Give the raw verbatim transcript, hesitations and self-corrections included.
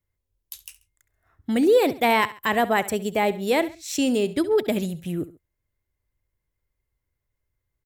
Miliyan ɗaya a raba ta gida biyar shi ne dubu ɗari biyu.